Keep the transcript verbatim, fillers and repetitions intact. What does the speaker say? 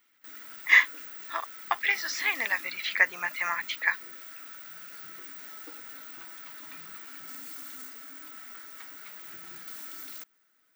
Ho, ho preso sei nella verifica di matematica.